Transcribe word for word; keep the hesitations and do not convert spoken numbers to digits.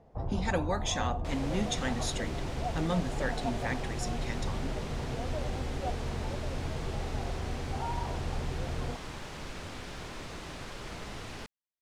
He had a workshop in New China Street, among the thirteen factories in Canton.